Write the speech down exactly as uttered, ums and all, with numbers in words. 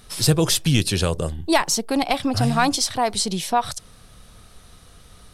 Ze hebben ook spiertjes al dan? Ja, ze kunnen echt met hun handjes grijpen ze die vacht.